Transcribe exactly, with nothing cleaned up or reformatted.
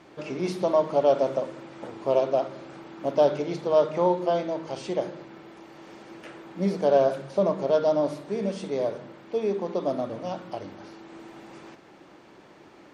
キリストの体と体、またキリストは教会の頭、自らその体の救い主であるという言葉などがあります。